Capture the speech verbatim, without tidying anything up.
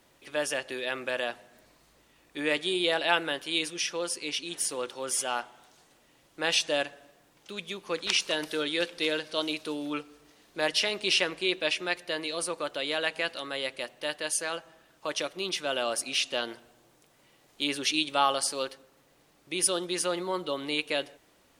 vezető embere. Ő egy éjjel elment Jézushoz, és így szólt hozzá: Mester, tudjuk, hogy Istentől jöttél tanítóul, mert senki sem képes megtenni azokat a jeleket, amelyeket te teszel, ha csak nincs vele az Isten. Jézus így válaszolt: Bizony, bizony, mondom néked,